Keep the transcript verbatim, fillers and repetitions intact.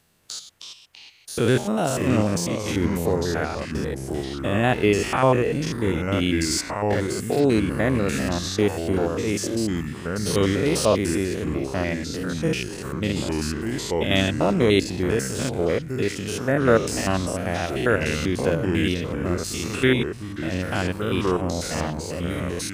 So there's nothing else you do for it, and that is how to integrate these as fully dependent on if your basis. So your base is in the plan and one way to do this is to just render up sounds like that here and use the medium frequency and kind of equal sounds and you just